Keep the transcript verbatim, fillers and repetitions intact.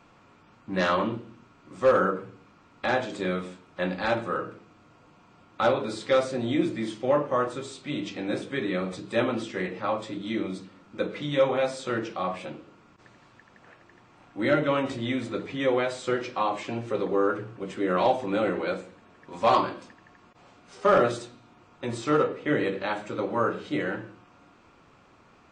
noun, verb, adjective, and adverb. I will discuss and use these four parts of speech in this video to demonstrate how to use the P O S search option. We are going to use the P O S search option for the word, which we are all familiar with, vomit. First, insert a period after the word here,